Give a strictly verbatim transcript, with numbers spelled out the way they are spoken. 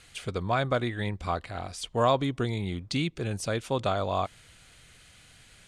for the Mind Body Green podcast, where I'll be bringing you deep and insightful dialogue